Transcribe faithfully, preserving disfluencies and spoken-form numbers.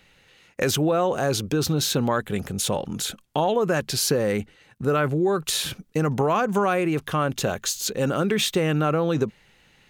as well as business and marketing consultant. All of that to say that I've worked in a broad variety of contexts and understand not only the